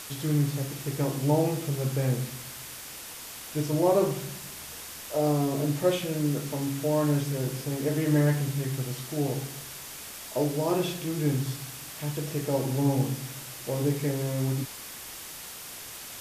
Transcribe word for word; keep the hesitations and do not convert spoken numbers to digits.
students have to take out loans from the bank. There's a lot of uh, impression from foreigners that saying every American pays for the school. A lot of students have to take out loans, or they can